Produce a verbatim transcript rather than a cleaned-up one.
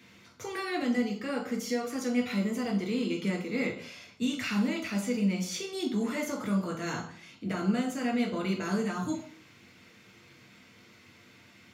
풍강을 만나니까 그 지역 사정에 밝은 사람들이 얘기하기를 이 강을 다스리는 신이 노해서 그런 거다. 남만 사람의 머리 마흔아홉